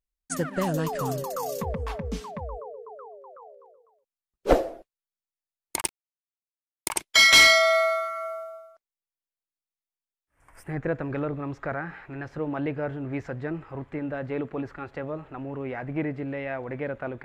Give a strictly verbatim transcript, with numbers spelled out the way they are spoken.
the bell icon. ಸ್ನೇಹಿತರೆ ತಮಗೆಲ್ಲರಿಗೂ ನಮಸ್ಕಾರ. ನನ್ನ ಹೆಸರು ಮಲ್ಲಿಕಾರ್ಜುನ್ ವಿ ಸಜ್ಜನ್, ವೃತ್ತಿಯಿಂದ ಜೈಲು ಪೊಲೀಸ್ ಕಾನ್ಸ್ಟೇಬಲ್. ನಮ್ಮೂರು ಯಾದಗಿರಿ ಜಿಲ್ಲೆಯ ವಡಗೇರ ತಾಲೂಕು